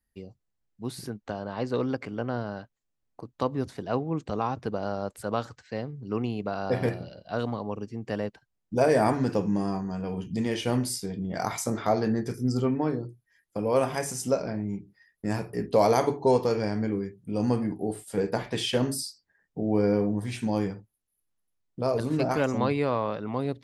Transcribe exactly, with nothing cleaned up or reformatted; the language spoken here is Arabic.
بص انت، انا عايز اقول لك اللي انا كنت ابيض في الاول، طلعت بقى اتصبغت، فاهم؟ لوني بقى اغمق مرتين تلاتة. لا يا عم، طب ما, ما لو الدنيا شمس يعني احسن حل ان انت تنزل الميه. فلو انا حاسس لا يعني، يعني هت- بتوع العاب القوه طيب هيعملوا ايه اللي هم بيبقوا في تحت الشمس و- ومفيش ميه؟ لا اظن الفكرة احسن. المية المية